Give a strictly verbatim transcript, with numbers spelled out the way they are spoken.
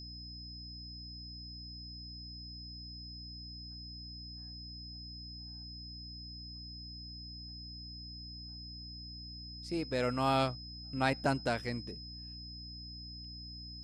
Sí, pero no, no hay tanta gente.